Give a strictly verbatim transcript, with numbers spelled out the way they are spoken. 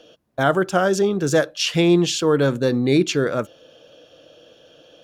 advertising? Does that change sort of the nature of